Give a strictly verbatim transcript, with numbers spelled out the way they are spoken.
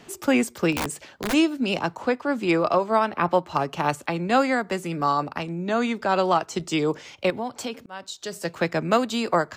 please, please leave me a quick review over on Apple Podcasts. I know you're a busy mom. I know you've got a lot to do. It won't take much, just a quick emoji or a